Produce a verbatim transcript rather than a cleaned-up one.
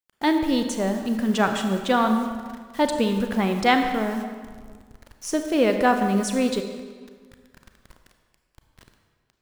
and Peter, in conjunction with John, had been proclaimed emperor, Sophia governing as regent.